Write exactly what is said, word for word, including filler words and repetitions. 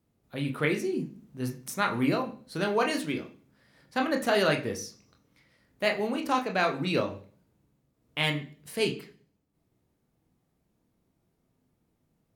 Are you crazy? It's not real? So then what is real? So I'm going to tell you like this, that when we talk about real and fake,